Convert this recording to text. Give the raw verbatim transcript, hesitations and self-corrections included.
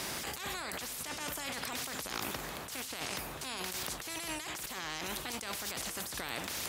I don't know, just step outside your comfort zone. Touché. Mm. Tune in next time, and don't forget to subscribe.